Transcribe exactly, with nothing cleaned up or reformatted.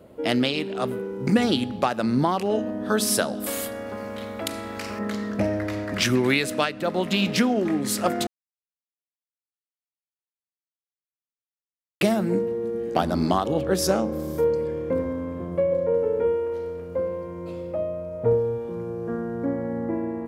and made, of, made by the model herself. Jewelry is by Double D Jewels of again by the model herself.